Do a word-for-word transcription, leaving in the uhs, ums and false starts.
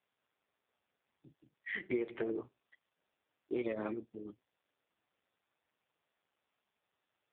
Gitu. Iya, betul.